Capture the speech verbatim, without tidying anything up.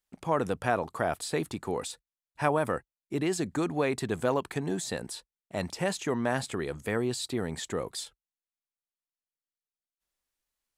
part of the Paddlecraft safety course. However, it is a good way to develop canoe sense and test your mastery of various steering strokes.